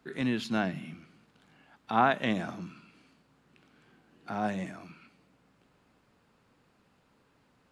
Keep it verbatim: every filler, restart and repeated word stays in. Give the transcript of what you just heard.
in his name. I am. I am.